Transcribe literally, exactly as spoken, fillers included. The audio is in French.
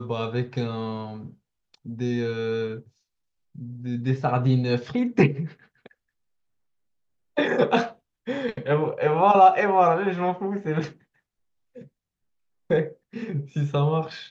bah, avec un, des, euh, des, des sardines frites. Et, vo- et voilà, et voilà, je m'en fous, c'est... si ça marche.